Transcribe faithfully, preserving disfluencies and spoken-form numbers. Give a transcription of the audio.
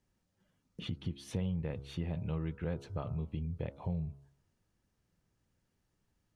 She keeps saying that she had no regrets about moving back home.